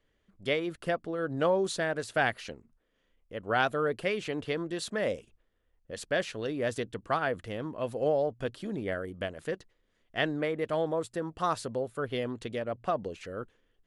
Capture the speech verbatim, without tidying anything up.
gave Kepler no satisfaction. It rather occasioned him dismay, especially as it deprived him of all pecuniary benefit and made it almost impossible for him to get a publisher